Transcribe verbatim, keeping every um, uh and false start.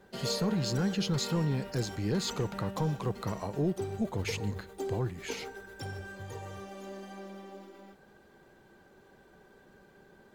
Historii znajdziesz na stronie sbs.com.au ukośnik Polish.